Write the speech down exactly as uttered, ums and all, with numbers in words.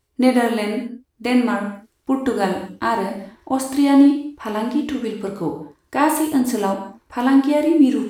Netherland, Denmark, पुर्तगाल आरो अस्ट्रियानि फालांगि थुबिलफोरखौ गासै ओनसोलाव फालांगियारि मिरुफोर